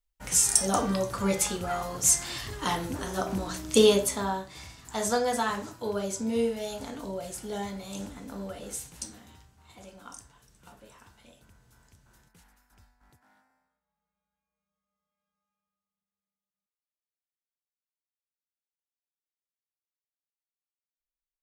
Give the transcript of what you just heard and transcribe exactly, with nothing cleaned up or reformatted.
A lot more gritty roles, um, a lot more theatre. As long as I'm always moving and always learning and always, you know, heading up, I'll be happy.